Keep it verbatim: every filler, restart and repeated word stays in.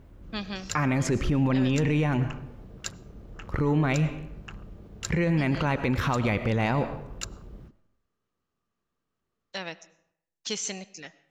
อ่านหนังสือพิมพ์วันนี้หรือยังรู้ไหมเรื่องนั้นกลายเป็นข่าวใหญ่ไปแล้วEvet kesinlikle